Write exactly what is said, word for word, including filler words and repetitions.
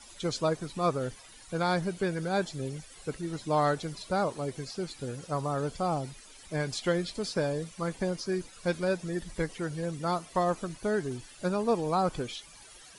just like his mother, and I had been imagining that he was large and stout like his sister, Elmira Todd, and, strange to say, my fancy had led me to picture him not far from thirty and a little loutish.